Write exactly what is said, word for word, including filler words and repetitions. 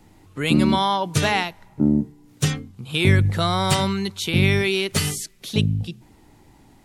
Bring them all back, and here come the chariots, clicky